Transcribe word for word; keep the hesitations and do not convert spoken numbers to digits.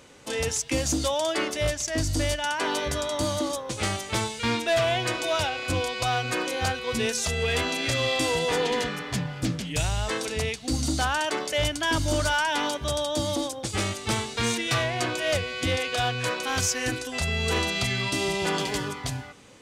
Es que estoy desesperado, vengo a robarte algo de sueño y a preguntarte enamorado si he de llegar a ser tu dueño.